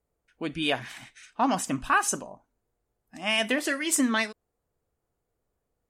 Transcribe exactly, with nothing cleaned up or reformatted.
would be uh, almost impossible. And there's a reason my